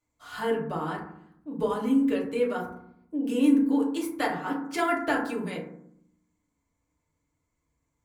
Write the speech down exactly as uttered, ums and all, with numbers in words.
ہر بار bowling کرتے وقت گیند کو اس طرح چاٹتا کیوں ہے؟